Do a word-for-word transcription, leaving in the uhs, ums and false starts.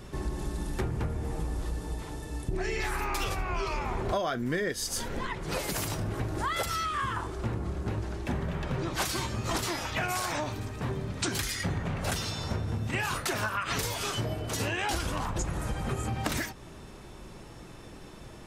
Oh, I missed.